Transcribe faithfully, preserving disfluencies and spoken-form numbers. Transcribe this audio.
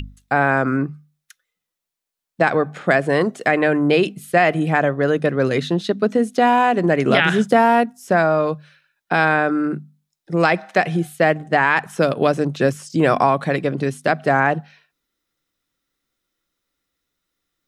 um, that were present. I know Nate said he had a really good relationship with his dad and that he loves yeah. his dad. So um, liked that he said that. So it wasn't just, you know, all credit given to his stepdad.